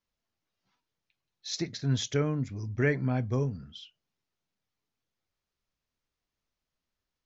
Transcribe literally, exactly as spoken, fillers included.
Sticks and stones will break my bones.